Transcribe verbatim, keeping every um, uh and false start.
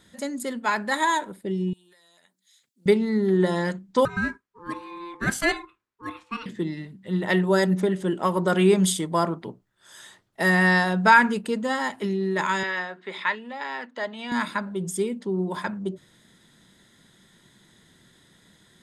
تنزل بعدها في ال... بالثوم والبصل والفلفل الألوان، فلفل أخضر يمشي برضو. آه بعد كده الع- في حلة تانية حبة زيت وحبة